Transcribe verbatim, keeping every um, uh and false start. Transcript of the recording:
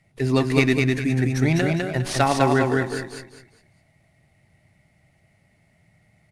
is located between the Drina and Sava rivers.